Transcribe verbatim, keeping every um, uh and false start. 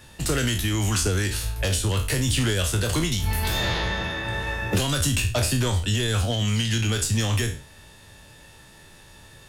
La météo, vous le savez, elle sera caniculaire cet après-midi. Dramatique accident hier en milieu de matinée en Guadeloupe.